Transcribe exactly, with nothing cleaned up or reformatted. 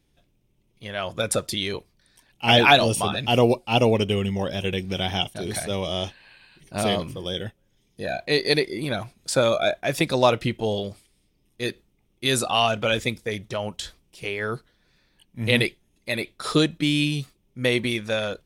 you know, that's up to you. I, I don't listen, mind. I don't. I don't want to do any more editing than I have to. Okay. So uh, you can save um, it for later. Yeah, it, it you know. So I, I think a lot of people, it is odd, but I think they don't care, mm-hmm. and it and it could be maybe the